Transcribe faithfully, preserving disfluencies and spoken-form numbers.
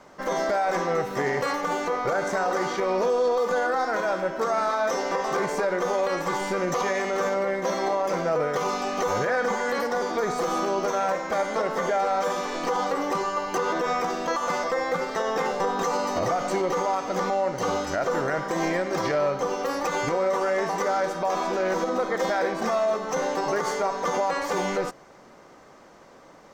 Patty Murphy. That's how they show their honor and their pride. They said it was a sin and shame and they were with one another. And every drink in that place was full the night Pat Murphy died. About two o'clock in the morning, after emptying the jug, Doyle raised the icebox lid and looked at Patty's mug. They stopped the clock so Miss